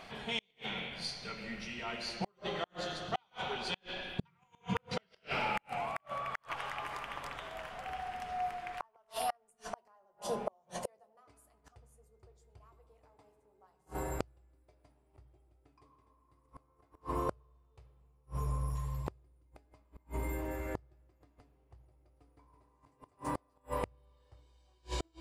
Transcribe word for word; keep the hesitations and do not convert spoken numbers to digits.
Haynes, W G I Sport of the Arts is proud to present Pow Percussion. I love hands like I love people. They're the maps and compasses with which we navigate our way through life.